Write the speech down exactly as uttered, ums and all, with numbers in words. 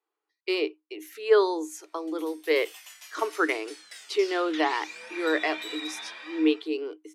it it feels a little bit comforting to know that you're at least making